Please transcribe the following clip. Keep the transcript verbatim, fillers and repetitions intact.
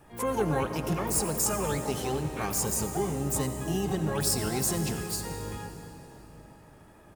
Furthermore, it can also accelerate the healing process of wounds and even more serious injuries.